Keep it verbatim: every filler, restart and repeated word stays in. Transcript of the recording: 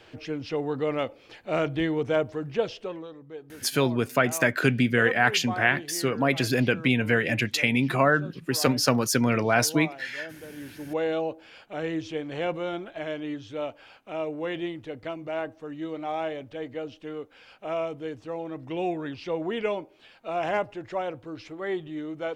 And so we're going to uh, deal with that for just a little bit. It's filled with fights that could be very action-packed, so it might just end up being a very entertaining card, for some somewhat similar to last week. He's well, uh, he's in heaven, and he's uh, uh, waiting to come back for you and I and take us to uh, the throne of glory. So we don't uh, have to try to persuade you that